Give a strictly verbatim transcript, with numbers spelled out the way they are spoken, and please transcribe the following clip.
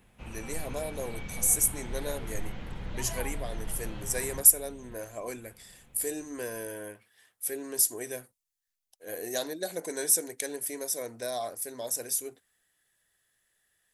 اللي ليها معنى وتحسسني ان انا يعني مش غريب عن الفيلم. زي مثلا هقول لك فيلم آه، فيلم اسمه ايه ده، آه، يعني اللي احنا كنا لسه بنتكلم فيه مثلا، ده ع- فيلم عسل اسود.